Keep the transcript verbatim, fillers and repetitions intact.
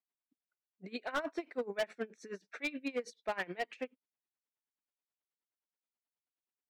The article references previous biometric